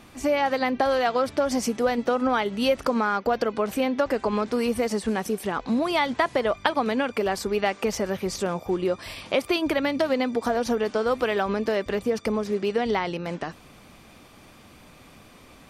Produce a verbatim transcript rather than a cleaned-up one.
Ese adelantado de agosto se sitúa en torno al diez coma cuatro por ciento, que como tú dices es una cifra muy alta, pero algo menor que la subida que se registró en julio. Este incremento viene empujado sobre todo por el aumento de precios que hemos vivido en la alimentación.